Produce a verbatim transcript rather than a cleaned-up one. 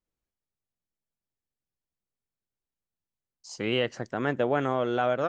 Sí, exactamente. Bueno, la verdad